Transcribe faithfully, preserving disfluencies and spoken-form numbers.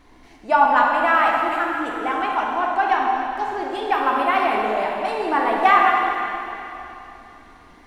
ยอมรับไม่ได้คือทำผิดแล้วไม่ขอโทษก็ยอมก็คือยิ่งยอมรับไม่ได้ใหญ่เลยอ่ะไม่มีมารยาท